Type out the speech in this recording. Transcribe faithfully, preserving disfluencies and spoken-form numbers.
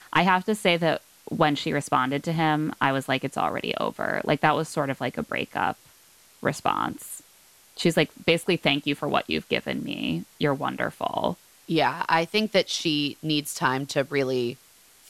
I have to say that when she responded to him, I was like, it's already over. Like, that was sort of like a breakup response. She's like, basically, thank you for what you've given me. You're wonderful. Yeah, I think that she needs time to really